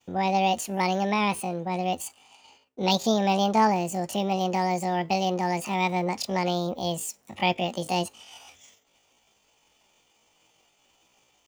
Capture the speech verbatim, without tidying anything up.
whether it's running a marathon, whether it's making a million dollars or two million dollars or a billion dollars, however much money is appropriate these days.